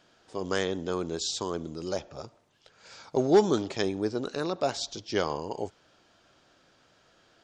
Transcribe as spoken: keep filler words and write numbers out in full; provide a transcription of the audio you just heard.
of a man known as Simon the leper, a woman came with an alabaster jar of